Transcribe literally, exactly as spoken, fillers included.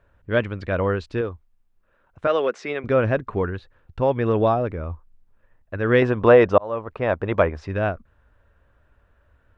Your regiment's got orders, too. A fellow what seen him go to headquarters told me a little while ago. And they're raising blades all over camp. Anybody can see that.